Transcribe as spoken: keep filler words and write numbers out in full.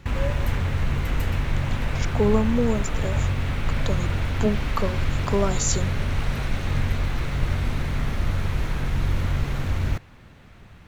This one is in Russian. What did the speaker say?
Школа монстров, который пукал в классе.